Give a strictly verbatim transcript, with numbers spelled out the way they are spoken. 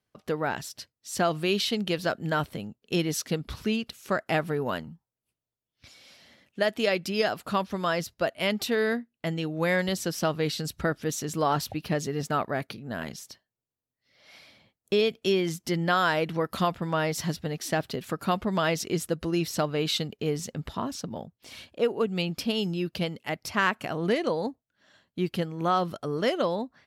the rest. Salvation gives up nothing. It is complete for everyone. Let the idea of compromise but enter, and the awareness of salvation's purpose is lost because it is not recognized. It is denied where compromise has been accepted, for compromise is the belief salvation is impossible. It would maintain you can attack a little, you can love a little,